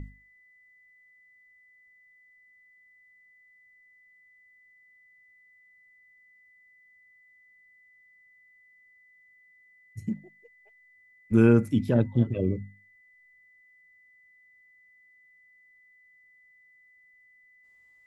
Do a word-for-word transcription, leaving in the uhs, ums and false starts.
Evet, iki hakkım kaldı.